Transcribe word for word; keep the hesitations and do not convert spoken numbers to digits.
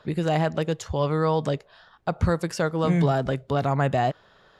because I had like a twelve year old, like a perfect circle of mm. blood, like blood on my bed.